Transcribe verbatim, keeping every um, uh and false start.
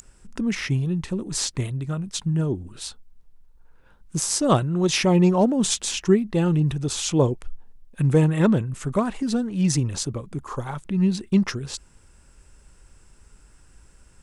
the machine until it was standing on its nose. The sun was shining almost straight down into the slope, and Van Emmon forgot his uneasiness about the craft in his interest